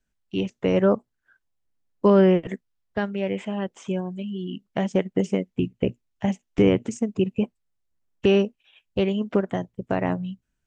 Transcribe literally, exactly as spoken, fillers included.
y espero poder cambiar esas acciones y hacerte sentirte, hacerte sentir que, que eres importante para mí.